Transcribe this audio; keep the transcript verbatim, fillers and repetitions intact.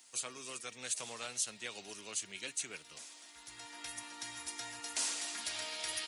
Los saludos de Ernesto Morán, Santiago Burgos y Miguel Chiberto.